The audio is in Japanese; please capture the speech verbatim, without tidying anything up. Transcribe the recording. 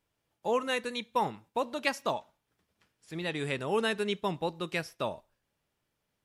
オールナイトニッポンポッドキャスト、隅田隆平のオールナイトニッポンポッドキャスト、